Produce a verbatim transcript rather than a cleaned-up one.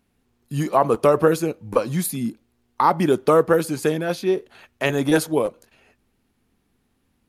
you, I'm the third person, but you see, I be the third person saying that shit, and then guess what?